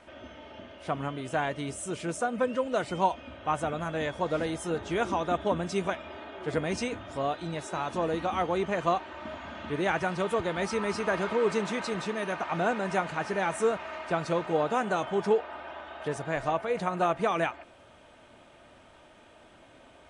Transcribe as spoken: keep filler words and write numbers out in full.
上半场比赛第四十三分钟的时候，巴塞罗那队获得了一次绝好的破门机会，这是梅西和伊涅斯塔做了一个二过一配合。吕迪亚将球做给梅西，梅西带球突入禁区，禁区内的大门门将卡西利亚斯将球果断的扑出，这次配合非常的漂亮。